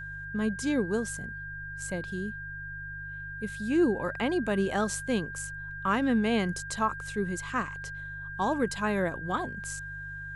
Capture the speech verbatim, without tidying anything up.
"My dear Wilson," said he, "if you or anybody else thinks I'm a man to talk through his hat, I'll retire at once."